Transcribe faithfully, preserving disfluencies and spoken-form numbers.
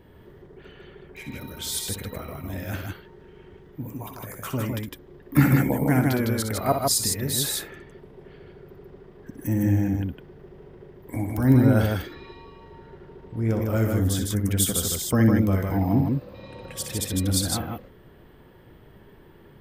Remember to stick it right on there. We'll lock that cleat. And then what we're going to do is go upstairs. And we'll bring the wheel over and see if we can just sort of spring the boat on. Just testing this out.